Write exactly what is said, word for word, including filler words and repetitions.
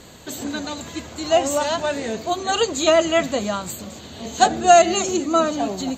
alıp gittilerse onların ciğerleri de yansın. Hep böyle ihmalcilik.